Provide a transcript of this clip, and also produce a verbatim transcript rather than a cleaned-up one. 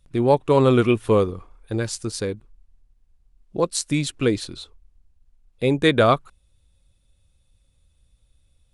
They walked on a little further, and Esther said, "What's these places? Ain't they dark?"